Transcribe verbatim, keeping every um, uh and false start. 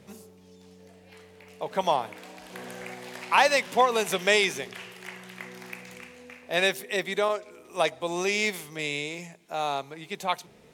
Oh, come on. I think Portland's amazing. And if, if you don't, like, believe me, um, you can talk to